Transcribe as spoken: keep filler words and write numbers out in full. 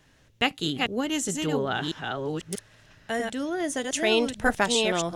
Becky, what is a doula? A doula is a trained professional